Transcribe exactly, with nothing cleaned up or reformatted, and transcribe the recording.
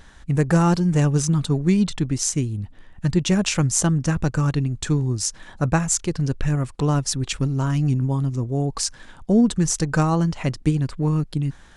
In the garden there was not a weed to be seen, and to judge from some dapper gardening tools, a basket and a pair of gloves which were lying in one of the walks, old Mister Garland had been at work in it.